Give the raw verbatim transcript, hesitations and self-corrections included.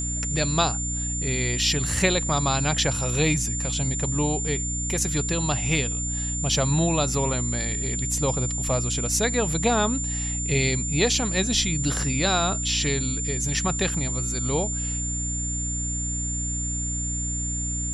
הקדמה של חלק מהמענק שאחרי זה, כך שהם יקבלו כסף יותר מהר, מה שאמור לעזור להם לצלוח את התקופה הזו של הסגר, וגם יש שם איזושהי דחייה של, זה נשמע טכני אבל זה לא,